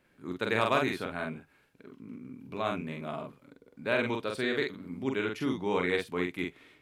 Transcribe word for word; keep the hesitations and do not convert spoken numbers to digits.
Utan det har varit så här blandning av... Däremot, alltså jag bodde då tjugo år i Esbo, gick i,